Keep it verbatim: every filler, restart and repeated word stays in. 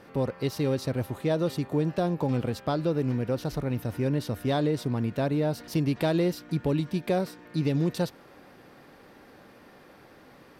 por S O S Refugiados y cuentan con el respaldo de numerosas organizaciones sociales, humanitarias, sindicales y políticas y de muchas